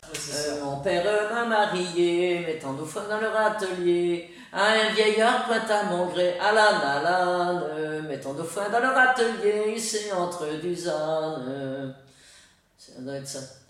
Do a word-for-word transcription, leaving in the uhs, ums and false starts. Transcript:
Euh, mon père m'a marié, mettant nos foins dans leur atelier. Un vieillard pointe à mon gré, alane, alane, mettant nos foins dans leur atelier, c'est entre du zane. Ça doit être ça.